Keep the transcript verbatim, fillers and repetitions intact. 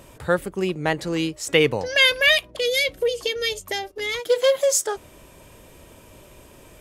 perfectly mentally stable. Mama, can I please get my stuff back? Give him his stuff.